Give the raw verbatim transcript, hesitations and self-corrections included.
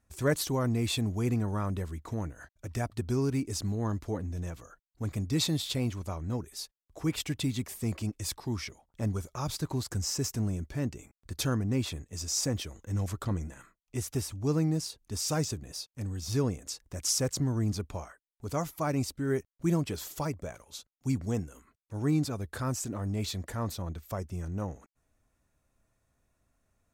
threats to our nation waiting around every corner, adaptability is more important than ever. When conditions change without notice, quick strategic thinking is crucial. And with obstacles consistently impending, determination is essential in overcoming them. It's this willingness, decisiveness, and resilience that sets Marines apart. With our fighting spirit, we don't just fight battles, we win them. Marines are the constant our nation counts on to fight the unknown.